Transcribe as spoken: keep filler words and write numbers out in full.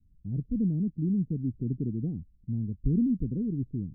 அற்புதமான cleaning service கொடுக்கிறது தான் நாங்க பெருமைப்படுற ஒரு விஷயம்.